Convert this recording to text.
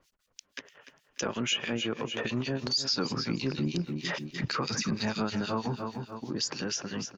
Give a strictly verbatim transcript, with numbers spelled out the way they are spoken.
Don't share your opinions so freely, because you never know who is listening.